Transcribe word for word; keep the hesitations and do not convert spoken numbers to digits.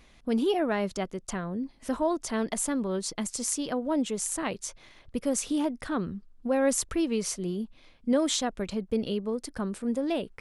When he arrived at the town, the whole town assembled as to see a wondrous sight, because he had come, whereas previously no shepherd had been able to come from the lake.